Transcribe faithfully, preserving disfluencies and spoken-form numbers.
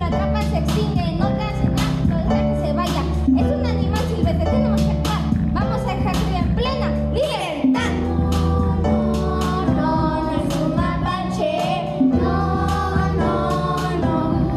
La atrapa, se extingue, no te hace nada, lo deja que se vaya. Es un animal silvestre, tenemos que actuar. Vamos a ejercer en plena libertad. No, no, no, no es un mapache. No.